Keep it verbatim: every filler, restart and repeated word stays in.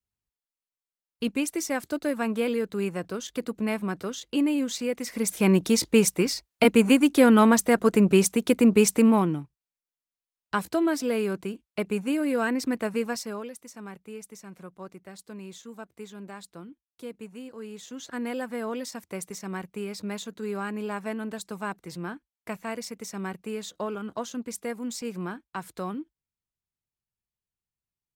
Η πίστη σε αυτό το Ευαγγέλιο του ύδατος και του πνεύματος είναι η ουσία της χριστιανικής πίστης, επειδή δικαιωνόμαστε από την πίστη και την πίστη μόνο. Αυτό μας λέει ότι, επειδή ο Ιωάννης μεταβίβασε όλες τις αμαρτίες της ανθρωπότητας στον Ιησού βαπτίζοντάς τον, και επειδή ο Ιησούς ανέλαβε όλες αυτές τις αμαρτίες μέσω του Ιωάννη λαβαίνοντας το βάπτισμα, καθάρισε τις αμαρτίες όλων όσων πιστεύουν σίγμα, αυτόν,